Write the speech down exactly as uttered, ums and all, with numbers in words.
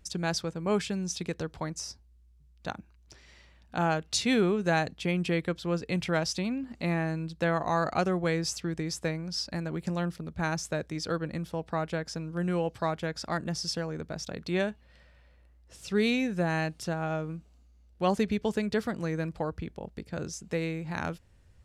to mess with emotions to get their points done. Uh, two, that Jane Jacobs was interesting, and there are other ways through these things, and that we can learn from the past that these urban infill projects and renewal projects aren't necessarily the best idea. Three, that um, wealthy people think differently than poor people because they have